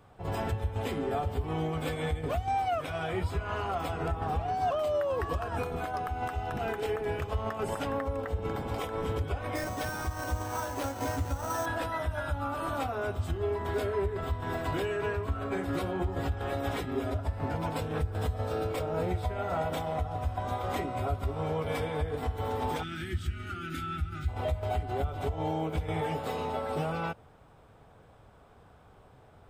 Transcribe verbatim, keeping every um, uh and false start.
किया तूने क्या इशारा बदला रे मौसम लगे प्यारा जगतारा छू गए मेरे मन को किया तूने क्या इशारा किया तूने क्या इशारा किया तूने क्या